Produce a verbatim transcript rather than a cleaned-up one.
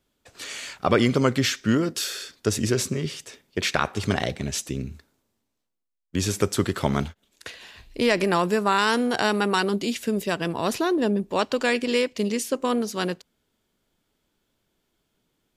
Aber irgendwann mal gespürt, das ist es nicht, jetzt starte ich mein eigenes Ding. Wie ist es dazu gekommen? Ja, genau. Wir waren, äh, mein Mann und ich, fünf Jahre im Ausland. Wir haben in Portugal gelebt, in Lissabon. Das war eine